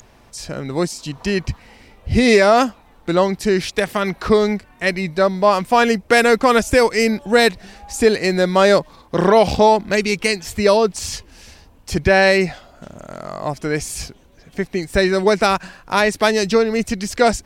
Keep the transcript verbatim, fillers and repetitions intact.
Um, the voices you did hear belong to Stefan Kung, Eddie Dunbar, and finally Ben O'Connor, still in red, still in the Maillot Rojo, maybe against the odds today uh, after this fifteenth stage of the Vuelta a España. Joining me to discuss